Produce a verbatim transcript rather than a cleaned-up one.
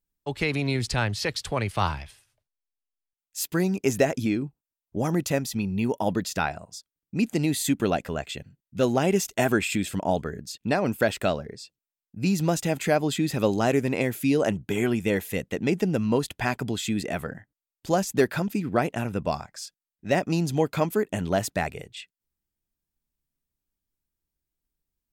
O K V News Time, six twenty-five. Spring, is that you? Warmer temps mean new Allbirds styles. Meet the new Superlight collection, the lightest ever shoes from Allbirds, now in fresh colors. These must-have travel shoes have a lighter-than-air feel and barely-there fit that made them the most packable shoes ever. Plus, they're comfy right out of the box. That means more comfort and less baggage.